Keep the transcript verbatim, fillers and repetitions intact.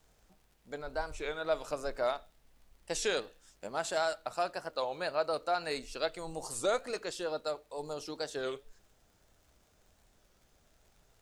בן אדם שאין עליו חזקה, כשר. ומה שאחר כך אתה אומר, הדר תנאי, שרק אם הוא מוחזק לכשר אתה אומר שהוא כשר,